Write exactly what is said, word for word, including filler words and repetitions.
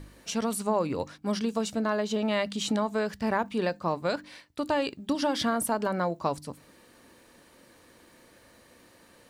rozwoju, możliwość wynalezienia jakichś nowych terapii lekowych, tutaj duża szansa dla naukowców.